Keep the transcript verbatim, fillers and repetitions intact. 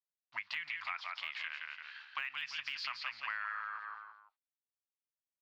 We do need classification, but it needs to be something where